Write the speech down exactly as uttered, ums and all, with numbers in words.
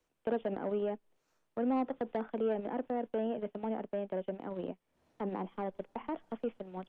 درجة مئوية، والمناطق الداخلية من أربعة وأربعين إلى ثمانية وأربعين درجة مئوية. أما عن حالة البحر خفيف الموج